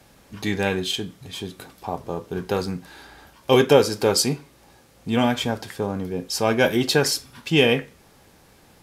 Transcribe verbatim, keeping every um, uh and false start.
do that, it should it should pop up, but it doesn't. Oh, it does. It does. See, you don't actually have to fill any of it. So I got H S P A,